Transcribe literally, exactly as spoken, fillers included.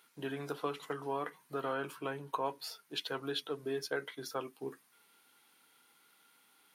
During the First World War, the Royal Flying Corps established a base at Risalpur.